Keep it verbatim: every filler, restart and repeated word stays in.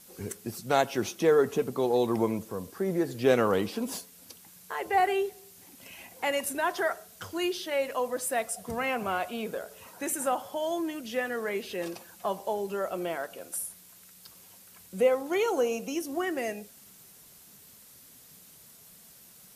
It's not your stereotypical older woman from previous generations. Hi, Betty. And it's not your cliched, oversexed grandma either. This is a whole new generation of older Americans. They're really, these women